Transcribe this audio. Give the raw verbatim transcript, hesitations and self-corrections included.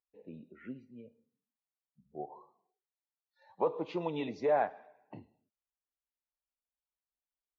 этой жизни Бог. Вот почему нельзя